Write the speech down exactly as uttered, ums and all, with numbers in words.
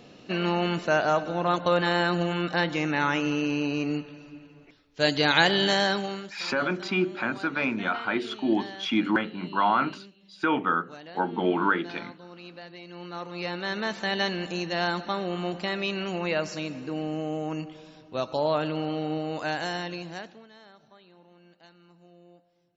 منهم فأغرقناهم أجمعين فجعلناهم seventy Pennsylvania high schools achieved ranking bronze, silver, or gold rating. ابن مريم مثلا إذا قومك منه يصدون وقالوا أآلهتنا